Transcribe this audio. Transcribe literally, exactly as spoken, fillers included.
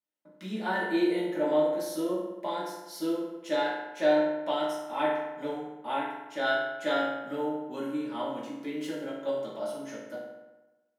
PRAN. क्रमांक स पांच स चार चार पांच आठ णव आठ चार चार णव वरवीं हांव म्हजी पेन्शन रक्कम तपासूंक शकतां?